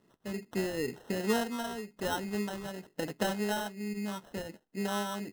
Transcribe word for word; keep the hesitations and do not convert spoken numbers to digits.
el que se duerma y que alguien vaya a despertarla, no sé, no,